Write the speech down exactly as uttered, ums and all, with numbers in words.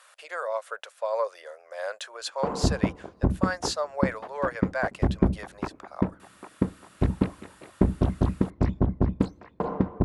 Peter offered to follow the young man to his home city and find some way to lure him back into McGivney's power.